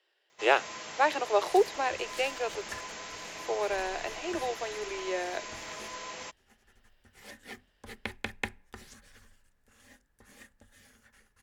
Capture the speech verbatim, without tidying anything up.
Ja. Wij gaan nog wel goed, maar ik denk dat het voor uh, een heleboel van jullie... Uh...